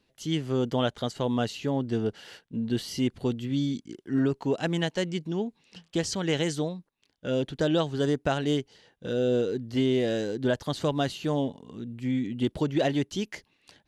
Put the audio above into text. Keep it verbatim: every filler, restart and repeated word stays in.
active dans la transformation de, de ces produits locaux. Aminata, dites-nous, quelles sont les raisons? Euh, tout à l'heure, vous avez parlé euh, des, euh, de la transformation du, des produits halieutiques.